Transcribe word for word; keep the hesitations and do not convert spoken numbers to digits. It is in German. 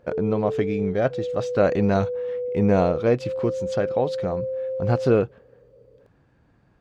äh, nochmal vergegenwärtigt, was da in einer, in einer relativ kurzen Zeit rauskam. Man hatte